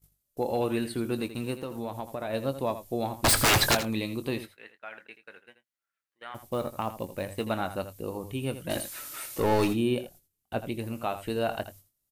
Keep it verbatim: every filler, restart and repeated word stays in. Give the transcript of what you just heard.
को और reels video देखेंगे तो वहाँ पर आएगा, तो आपको वहाँ पर स्क्रैच कार्ड मिलेंगे। तो स्क्रैच कार्ड देख करके यहाँ पर आप पैसे बना सकते हो। ठीक है फ्रेंड्स, तो ये एप्लीकेशन काफ़ी ज़्यादा